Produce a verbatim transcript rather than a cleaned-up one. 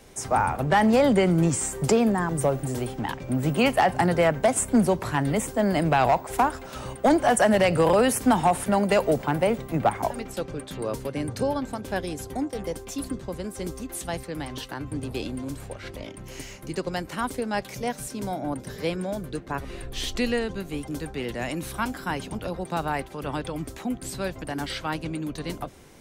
Zwar Danielle de Nice, den Namen sollten Sie sich merken. Sie gilt als eine der besten Sopranistinnen im Barockfach und als eine der größten Hoffnungen der Opernwelt überhaupt. Mit zur Kultur. Vor den Toren von Paris und in der tiefen Provinz sind die zwei Filme entstanden, die wir Ihnen nun vorstellen. Die Dokumentarfilmer Claire Simon und Raymond Depardon. Stille, bewegende Bilder. In Frankreich und europaweit wurde heute um Punkt zwölf mit einer Schweigeminute den Opfern